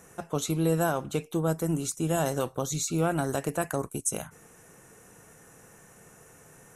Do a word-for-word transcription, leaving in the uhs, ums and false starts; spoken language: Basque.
Posible da objektu baten distira edo posizioan aldaketak aurkitzea.